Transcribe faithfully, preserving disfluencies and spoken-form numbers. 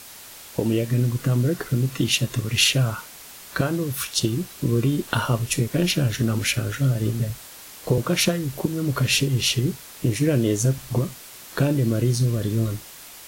Omuyaga nigutambura kilomita ishatu buri shaaha kandi obufuki buri aha bucweka nshanju na mushanju harinda konka shaaha ikumi omu kasheeshe enjura neeza kugwa kandi emara izooba ryona.